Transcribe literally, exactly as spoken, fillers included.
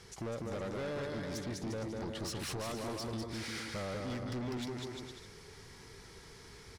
дорогая, и действительно получился флагманский. И думаю,